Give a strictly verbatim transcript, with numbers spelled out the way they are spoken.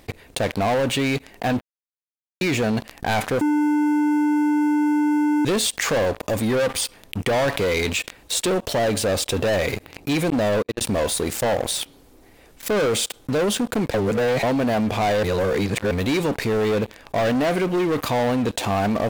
technology, and cohesion after this trope of Europe's Dark Age still plagues us today, even though it is mostly false. First, those who compare the Roman Empire or either the medieval period are inevitably recalling the time of